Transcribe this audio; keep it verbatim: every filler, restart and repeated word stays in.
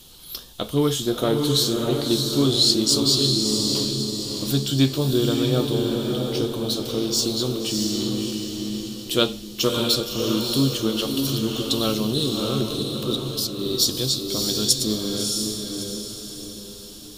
Après, ouais, je suis d'accord avec toi, c'est vrai que les pauses, c'est essentiel, mais en fait, tout dépend de la manière dont, dont tu vas commencer à travailler. Si, exemple, tu, tu, vas, tu vas commencer à travailler tôt, tu vois, genre, tu passes beaucoup de temps dans la journée, et voilà, les pauses, c'est, c'est bien, ça te permet de rester... Euh,